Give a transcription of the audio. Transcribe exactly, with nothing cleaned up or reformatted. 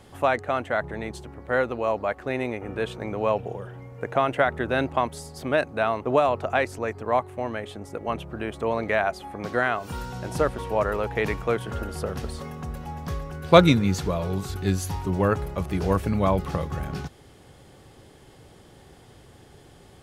Flag contractor needs to prepare the well by cleaning and conditioning the well bore. The contractor then pumps cement down the well to isolate the rock formations that once produced oil and gas from the ground and surface water located closer to the surface. Plugging these wells is the work of the Orphan Well program.